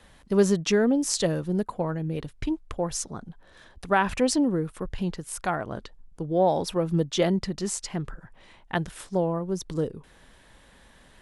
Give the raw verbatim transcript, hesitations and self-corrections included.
There was a German stove in the corner made of pink porcelain. The rafters and roof were painted scarlet, the walls were of magenta distemper, and the floor was blue.